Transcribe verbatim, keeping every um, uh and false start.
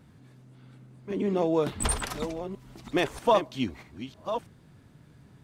Man, you know what? No one. Man, fuck you. We up.